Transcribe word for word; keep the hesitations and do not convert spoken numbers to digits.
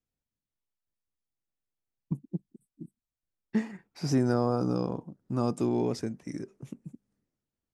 Eso sí, no, no, no tuvo sentido.